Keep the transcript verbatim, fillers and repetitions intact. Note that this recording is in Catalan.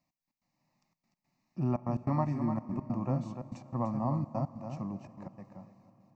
La regió meridional d'Hondures conserva el nom de Choluteca.